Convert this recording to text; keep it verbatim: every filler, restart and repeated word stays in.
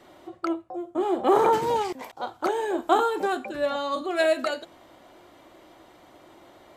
あ、あ、だってや、これだ。